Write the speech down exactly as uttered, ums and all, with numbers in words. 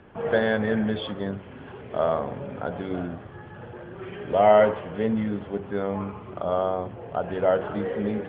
fan in Michigan. Um, I do large venues with them. Uh, I did Arts Beats and Eats